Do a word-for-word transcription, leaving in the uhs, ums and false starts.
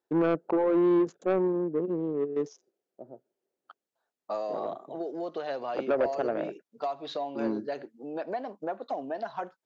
न कोई संदेश। आ, वो वो तो है भाई, मतलब अच्छा लगा। काफी सॉन्ग है। मैं, मैंने मैं बताऊं, मैंने हर